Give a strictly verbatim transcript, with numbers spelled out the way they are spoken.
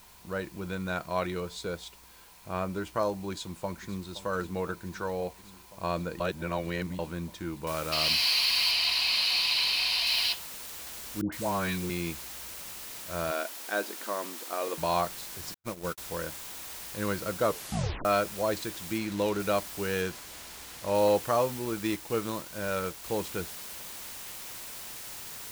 right within that audio assist. Um, there's probably some functions as far as motor control um, that I didn't always delve into, but um, we find the uh, as it comes out of the box, it's gonna work for you. Anyways, I've got uh, Y six B loaded up with oh probably the equivalent of close to